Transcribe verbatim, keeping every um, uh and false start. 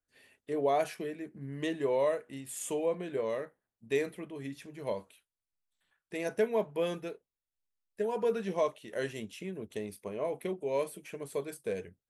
Eu acho ele melhor e soa melhor dentro do ritmo de rock. Tem até uma banda, tem uma banda de rock argentino, que é em espanhol, que eu gosto, que chama Soda Stereo.